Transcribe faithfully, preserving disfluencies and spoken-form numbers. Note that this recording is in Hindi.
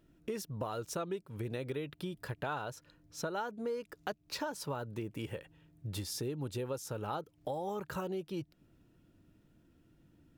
इस बाल्सामिक विनैग्रेट की खटास सलाद में एक अच्छा स्वाद देती है जिससे मुझे वह सलाद और खाने की